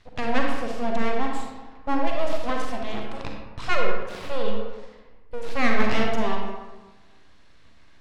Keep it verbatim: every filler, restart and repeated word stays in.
De resten voornemens worden is vastgelegd. Punt vier.